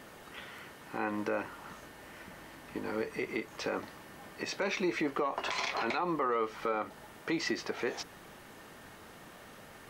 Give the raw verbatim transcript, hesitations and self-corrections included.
and uh, you know, it, it um, especially if you've got a number of uh, pieces to fit.